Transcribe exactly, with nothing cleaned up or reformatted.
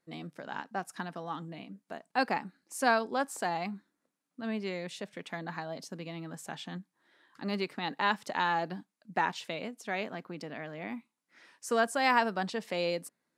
name for that. That's kind of a long name, but okay. So let's say, let me do shift return to highlight to the beginning of the session. I'm going to do command F to add batch fades, right? Like we did earlier. So let's say I have a bunch of fades